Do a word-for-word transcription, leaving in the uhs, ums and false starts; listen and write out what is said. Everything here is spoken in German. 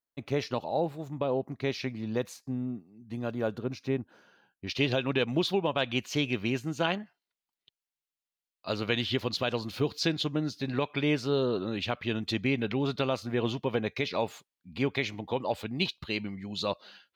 Cache noch aufrufen bei Open Caching, die letzten Dinger, die halt drinstehen. Hier steht halt nur, der muss wohl mal bei G C gewesen sein. Also wenn ich hier von zweitausendvierzehn zumindest den Log lese, ich habe hier einen T B in der Dose hinterlassen, wäre super, wenn der Cache auf geocaching punkt com auch für Nicht-Premium-User